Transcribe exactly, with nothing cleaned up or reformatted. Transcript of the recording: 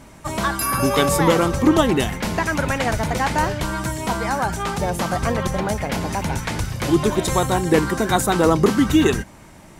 Bukan sembarang permainan. Kita akan bermain dengan kata-kata, tapi awas, jangan sampai Anda dipermainkan kata-kata. Butuh kecepatan dan ketangkasan dalam berpikir.